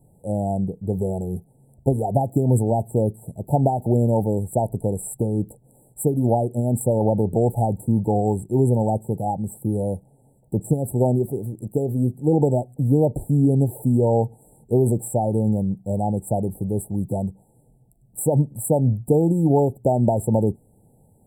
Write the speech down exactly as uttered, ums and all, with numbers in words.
and Devaney. But yeah, that game was electric. A comeback win over South Dakota State. Sadie White and Sarah Weber both had two goals. It was an electric atmosphere. The chance for going, it gave you a little bit of that European feel. It was exciting, and, and I'm excited for this weekend. Some some dirty work done by some other